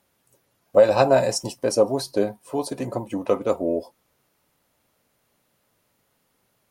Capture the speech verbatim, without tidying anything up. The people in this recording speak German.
Weil Hannah es nicht besser wusste, fuhr sie den Computer wieder hoch.